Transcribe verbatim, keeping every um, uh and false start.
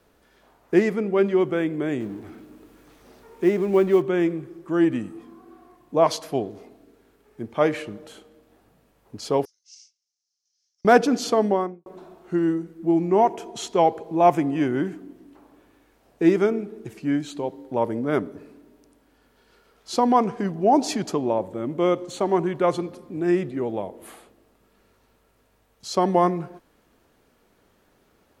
Even when you're being mean, even when you're being greedy, lustful, impatient, and selfish. Imagine someone who will not stop loving you even if you stop loving them. Someone who wants you to love them, but someone who doesn't need your love. Someone